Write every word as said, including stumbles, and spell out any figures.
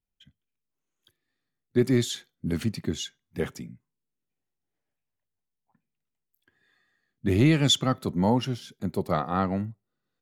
Dit is Leviticus dertien. De Heere sprak tot Mozes en tot Aaron